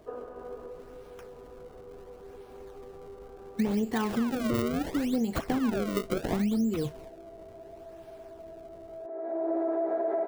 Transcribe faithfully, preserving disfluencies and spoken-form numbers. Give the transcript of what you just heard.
Many thousands of balloons have been expanded with the ending view.